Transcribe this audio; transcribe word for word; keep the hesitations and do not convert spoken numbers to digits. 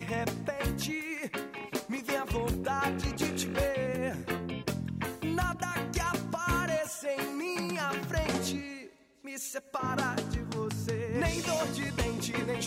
De repente me vem a vontade de te ver. Nada que apareça em minha frente me separa de você. Nem dor de dente, nem